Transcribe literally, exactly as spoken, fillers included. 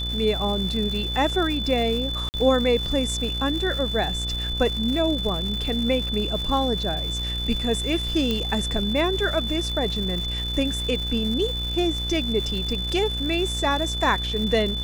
me on duty every day or may place me under arrest, but no one can make me apologize, because if he, as commander of this regiment, thinks it beneath his dignity to give me satisfaction, then